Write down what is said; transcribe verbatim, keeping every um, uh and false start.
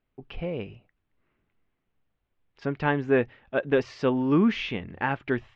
okay. Sometimes the uh, the solution after